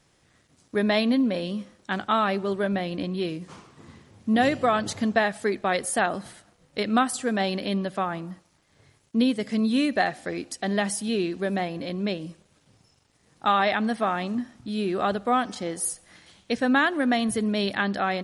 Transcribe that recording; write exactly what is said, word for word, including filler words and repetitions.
Remain in me, and I will remain in you. No branch can bear fruit by itself. It must remain in the vine. Neither can you bear fruit unless you remain in me. I am the vine, you are the branches. If a man remains in me and I in